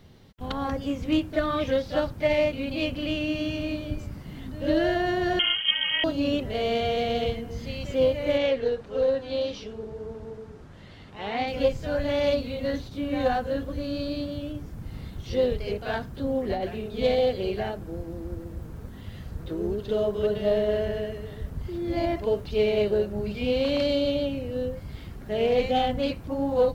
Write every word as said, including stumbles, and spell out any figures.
À dix-huit ans, je sortais d'une église de Mounimen. C'était le premier jour. Un gai soleil, une suave brise, jetait partout la lumière et l'amour. Tout au bonheur, les paupières mouillées, près d'un époux au